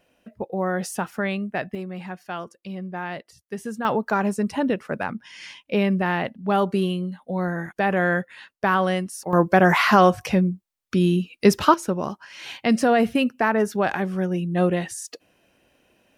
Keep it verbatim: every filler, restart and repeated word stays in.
or suffering that they may have felt, and that this is not what God has intended for them, and that well-being or better balance or better health can be, is possible. And so I think that is what I've really noticed